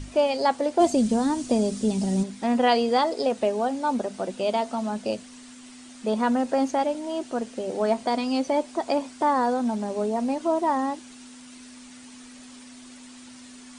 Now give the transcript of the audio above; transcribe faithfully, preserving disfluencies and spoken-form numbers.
Que la película sí, yo antes de ti, en reali- en realidad le pegó el nombre porque era como que déjame pensar en mí porque voy a estar en ese est- estado, no me voy a mejorar.